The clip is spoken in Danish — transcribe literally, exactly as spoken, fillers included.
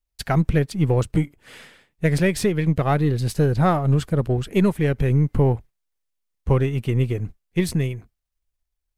skamplet i vores by. Jeg kan slet ikke se, hvilken berettigelse stedet har, og nu skal der bruges endnu flere penge på, på det igen igen. Hilsen en.